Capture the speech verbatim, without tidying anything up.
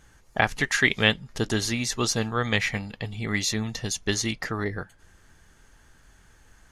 After treatment, the disease was in remission and he resumed his busy career.